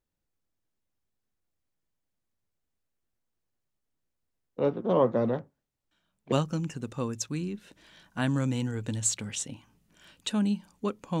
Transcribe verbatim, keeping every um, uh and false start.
Uh, Tarokana. Welcome to The Poet's Weave. I'm Romaine Rubinis Dorsey. Tony, what poem